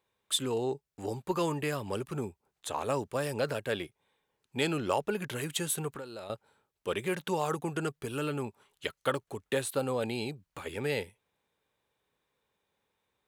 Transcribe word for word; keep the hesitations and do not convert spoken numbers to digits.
లో వంపుగా ఉండే ఆ మలుపును చాలా ఉపాయంగా దాటాలి. నేను లోపలికి డ్రైవ్ చేస్తున్నప్పుడల్లా, పరుగెడుతూ ఆడుకుంటున్న పిల్లలను ఎక్కడ కొట్టేస్తానో అని భయమే.